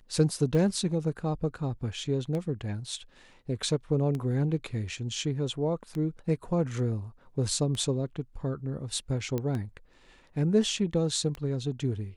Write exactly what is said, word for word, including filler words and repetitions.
Since the dancing of the Kappa Kappa, she has never danced, except when on grand occasions she has walked through a quadrille with some selected partner of special rank, and this she does simply as a duty,